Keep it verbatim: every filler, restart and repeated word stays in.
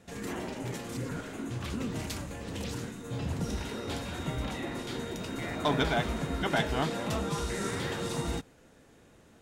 Oh, good back. Good back throw.